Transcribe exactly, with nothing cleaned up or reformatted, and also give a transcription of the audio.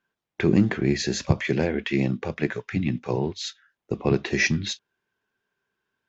To increase his popularity in public opinion polls, the politicians